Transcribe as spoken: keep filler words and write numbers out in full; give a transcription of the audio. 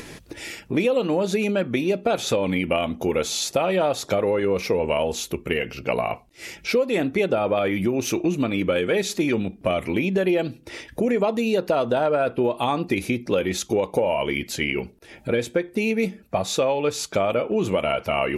Liela nozīme bija personībām, kuras stājās karojošo valstu priekšgalā. Šodien piedāvāju jūsu uzmanībai vēstījumu par līderiem, kuri vadīja tā dēvēto antihitlerisko koalīciju, respektīvi pasaules kara uzvarētāju